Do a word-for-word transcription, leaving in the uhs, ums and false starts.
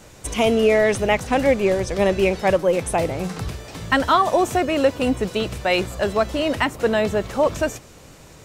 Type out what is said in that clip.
ten years, the next one hundred years are going to be incredibly exciting. And I'll also be looking to deep space as Joaquin Espinosa talks us